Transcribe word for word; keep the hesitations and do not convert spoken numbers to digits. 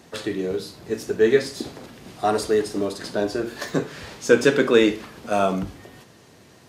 Studios. It's the biggest. Honestly, it's the most expensive. So typically, um,